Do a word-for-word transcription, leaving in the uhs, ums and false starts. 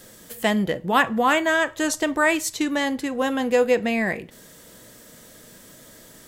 offended. Why, why not just embrace two men, two women, go get married?